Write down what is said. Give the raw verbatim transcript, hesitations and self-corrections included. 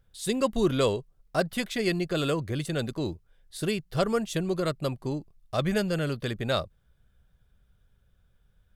సింగపూర్లో అధ్యక్ష ఎన్నికలలో గెలిచినందుకు శ్రీ థర్మన్ షణ్ముగరత్నంకు అభినందనలు తెలిపిన